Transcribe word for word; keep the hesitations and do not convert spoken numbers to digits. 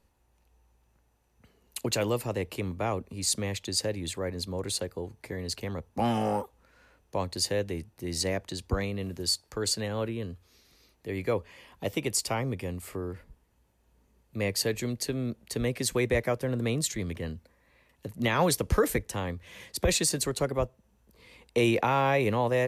which I love how that came about. He smashed his head. He was riding his motorcycle, carrying his camera. Bonked his head. They they zapped his brain into this personality, and there you go. I think it's time again for Max Headroom to to make his way back out there into the mainstream again. Now is the perfect time, especially since we're talking about A I and all that.